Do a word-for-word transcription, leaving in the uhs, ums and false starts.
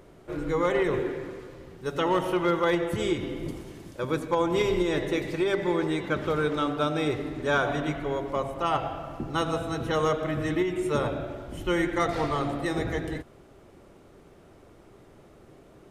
Говорил, для того, чтобы войти в исполнение тех требований, которые нам даны для Великого Поста, надо сначала определиться, что и как у нас, где на каких